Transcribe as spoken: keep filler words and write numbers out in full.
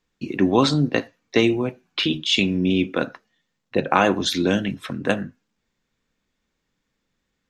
It wasn't that they were teaching me, but that I was learning from them.